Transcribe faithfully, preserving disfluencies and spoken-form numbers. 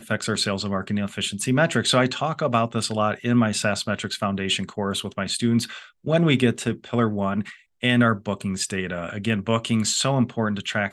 affects our sales and marketing efficiency metrics. So I talk about this a lot in my SaaS Metrics Foundation course with my students when we get to pillar one and our bookings data. Again, bookings, so important to track